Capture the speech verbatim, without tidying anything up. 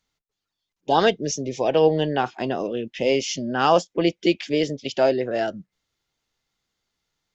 Damit müssen die Forderungen nach einer europäischen Nahostpolitik wesentlich deutlicher werden.